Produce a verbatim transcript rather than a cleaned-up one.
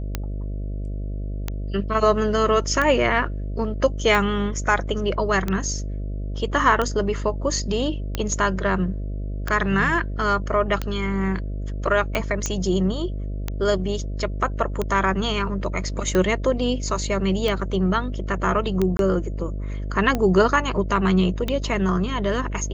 Mmm, kalau menurut saya, untuk yang starting di awareness, kita harus lebih fokus di Instagram. Karena, eee, produknya produk F M C G ini lebih cepat perputarannya ya untuk exposure-nya tuh di sosial media ketimbang kita taruh di Google gitu. Karena Google kan yang utamanya itu dia channel-nya adalah S